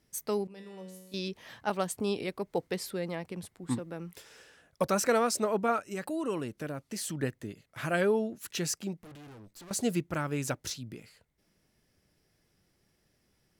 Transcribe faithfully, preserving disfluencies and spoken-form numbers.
s tou minulostí a vlastně jako popisuje nějakým způsobem. Hmm. Otázka na vás na oba, jakou roli teda ty Sudety hrajou v českým podílu? Co vlastně vyprávějí za příběh?